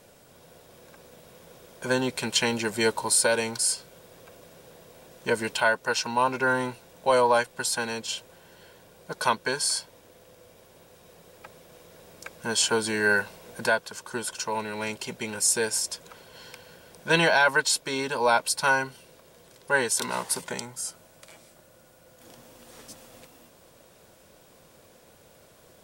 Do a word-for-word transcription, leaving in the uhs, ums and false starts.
And then you can change your vehicle settings. You have your tire pressure monitoring, oil life percentage, a compass, and it shows you your adaptive cruise control and your lane keeping assist. And then your average speed, elapsed time, various amounts of things.